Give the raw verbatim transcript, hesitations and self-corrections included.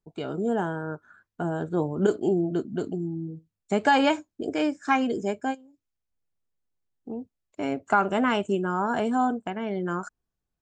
kiểu như là ờ, rổ đựng đựng đựng trái cây ấy, những cái khay đựng trái cây. Ừ. Thế còn cái này thì nó ấy hơn, cái này thì nó